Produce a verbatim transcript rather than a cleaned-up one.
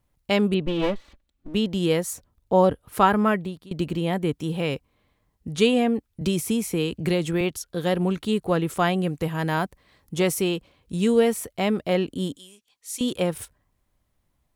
M B B S, B D S और pharma D की डिग्रियां देती है। जे एम डी सी से ग्रेजुएट्स गैर मुल्की क्वालिफ़ाइंग इम्तिहानात जैसे U S M L E ई सी एफ़